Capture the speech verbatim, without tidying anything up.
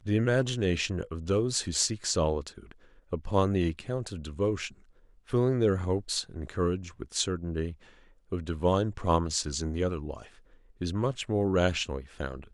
The imagination of those who seek solitude upon the account of devotion, filling their hopes and courage with certainty of divine promises in the other life, is much more rationally founded.